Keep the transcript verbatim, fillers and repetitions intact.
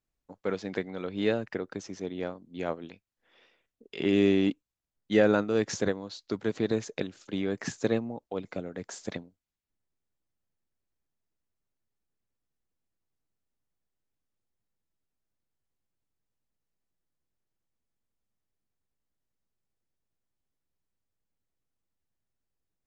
pero sin tecnología creo que sí sería viable. Eh, y hablando de extremos, ¿tú prefieres el frío extremo o el calor extremo?